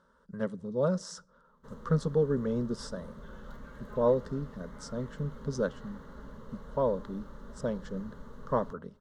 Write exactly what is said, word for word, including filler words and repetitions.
Nevertheless, the principle remained the same. Equality had sanctioned possession. Equality sanctioned property.